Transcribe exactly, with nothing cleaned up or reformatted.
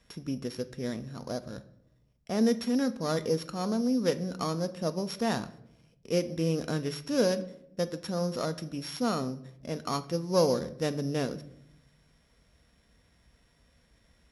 to be disappearing, however, and the tenor part is commonly written on the treble staff, it being understood that the tones are to be sung an octave lower than the note.